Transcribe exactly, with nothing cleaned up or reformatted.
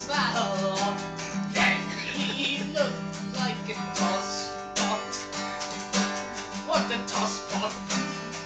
battle. He looked like a tosspot. What a tosspot.